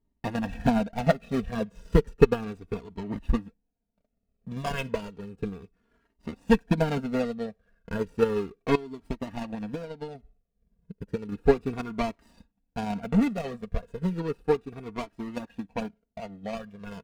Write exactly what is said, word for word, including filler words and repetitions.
And then I had, I actually had six cabanas available, which was mind-boggling to me. So six cabanas available. I say, oh, looks like I have one available. It's going to be fourteen hundred bucks. Um, I believe that was the price. I think it was fourteen hundred bucks. It was actually quite a large amount